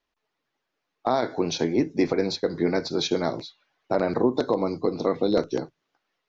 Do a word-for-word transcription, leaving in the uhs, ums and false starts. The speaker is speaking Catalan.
Ha aconseguit diferents campionats nacionals, tant en ruta com en contrarellotge.